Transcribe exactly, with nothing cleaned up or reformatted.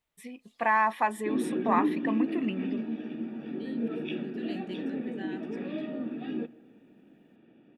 Pra fazer o suplá, fica muito lindo. Fica, fica muito lindo, tem que utilizar principalmente